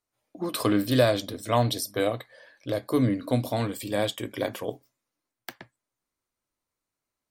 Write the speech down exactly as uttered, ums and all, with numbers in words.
Outre le village de Wlangesburg, la commune comprend le village de Gladrow.